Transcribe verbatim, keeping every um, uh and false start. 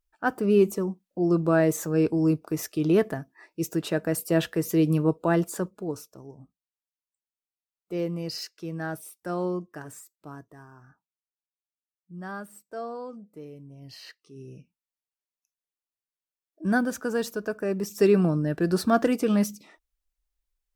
Ответил, улыбаясь своей улыбкой скелета и стуча костяшкой среднего пальца по столу. «Денежки на стол, господа! На стол денежки!» Надо сказать, что такая бесцеремонная предусмотрительность